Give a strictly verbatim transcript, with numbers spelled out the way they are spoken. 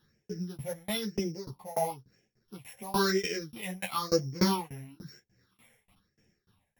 There's an amazing book called The Story is in Our Bones.